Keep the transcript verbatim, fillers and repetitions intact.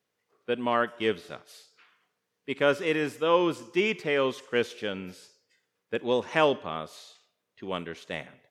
that Mark gives us, because it is those details, Christians, that will help us to understand.